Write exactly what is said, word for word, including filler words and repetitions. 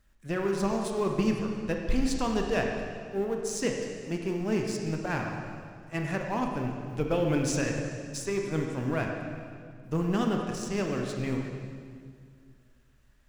There was also a beaver that paced on the deck, or would sit, making lace in the bow, and had often, the bellman said, saved them from wreck, though none of the sailors knew it.